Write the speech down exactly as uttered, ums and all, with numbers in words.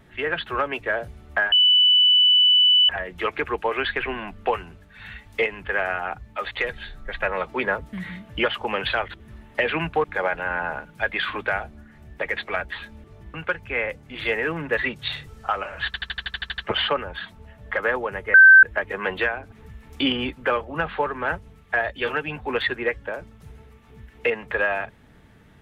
Fia gastronòmica, eh, eh, jo el que proposo és que és un pont entre els xefs que estan a la cuina uh-huh. i els comensals. És un pont que van a, a disfrutar d'aquests plats. Perquè genera un desig a les persones que veuen aquest, aquest menjar i d'alguna forma eh, hi ha una vinculació directa entre